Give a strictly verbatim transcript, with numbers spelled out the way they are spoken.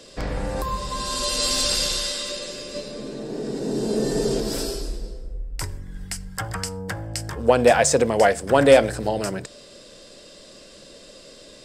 One day, I said to my wife, one day I'm gonna come home and I'm gonna